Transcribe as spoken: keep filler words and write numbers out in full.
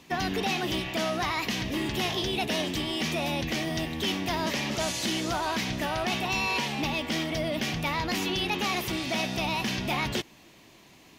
僕でも人は受け入れて生きてく。きっと時を超えて巡る魂だから全て抱き